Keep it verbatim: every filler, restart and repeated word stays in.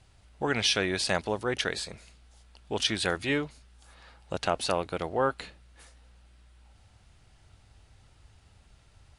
we're going to show you a sample of ray tracing. We'll choose our view, let Topsolid go to work,